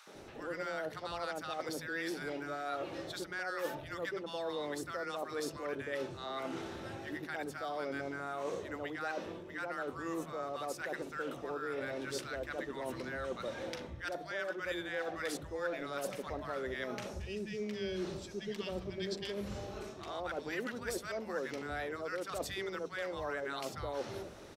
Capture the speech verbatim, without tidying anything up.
We're gonna come out on top in the series, and uh, it's just a matter of, you know, getting the ball rolling. We started off really slow today. Um, you can kind of tell, and then, uh, you know, we got we got in our groove uh, about second, third quarter, and then just uh, kept it going from there. But we got to play everybody today. Everybody scored. You know, that's the fun part of the game. Anything uh, to think about for the next game? Um, I believe we play Swedenborg, and uh, you know, they're a tough team, and they're playing well right now. So.